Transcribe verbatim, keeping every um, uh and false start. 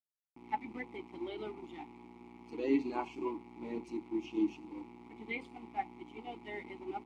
Happy birthday to Layla Rujak. Today is National Manatee Appreciation Day. For today's fun fact, did you know there is enough